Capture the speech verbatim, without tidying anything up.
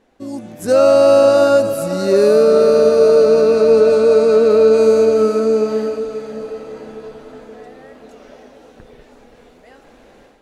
de Dieu.